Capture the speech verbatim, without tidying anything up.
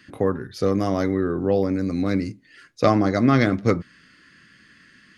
quarter. So not like we were rolling in the money. So I'm like, I'm not going to put